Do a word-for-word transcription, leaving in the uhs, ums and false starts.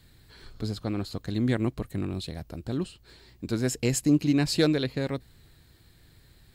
pues es cuando nos toca el invierno porque no nos llega tanta luz. Entonces, esta inclinación del eje de rotación